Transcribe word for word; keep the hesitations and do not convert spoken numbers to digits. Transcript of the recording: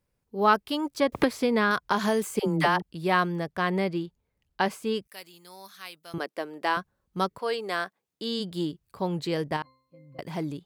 ꯋꯥꯀꯤꯡ ꯆꯠꯄꯁꯤꯅ ꯑꯍꯜꯁꯤꯡꯗ ꯌꯥꯝꯅ ꯀꯥꯟꯅꯔꯤ, ꯑꯁꯤ ꯀꯔꯤꯅꯣ ꯍꯥꯏꯕ ꯃꯇꯝꯗ ꯃꯈꯣꯏꯅ ꯏꯒꯤ ꯈꯣꯡꯖꯦꯜꯗ ꯍꯦꯟꯒꯠꯍꯜꯂꯤ꯫